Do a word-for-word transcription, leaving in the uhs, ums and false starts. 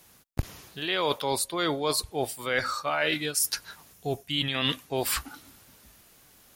Leo Tolstoy was of the highest opinion of